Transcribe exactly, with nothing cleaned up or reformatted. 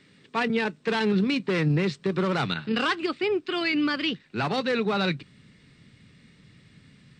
España transmiten este programa. Radio Centro en Madrid. La Voz del Guadalquivir.